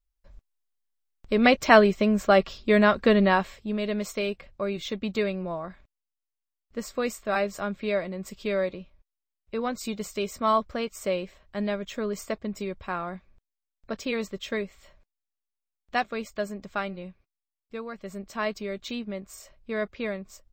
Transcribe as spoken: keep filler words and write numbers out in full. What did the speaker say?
It might tell you things like, you're not good enough, you made a mistake, or you should be doing more. This voice thrives on fear and insecurity. It wants you to stay small, play it safe, and never truly step into your power. But here's the truth. That voice doesn't define you. Your worth isn't tied to your achievements, your appearance,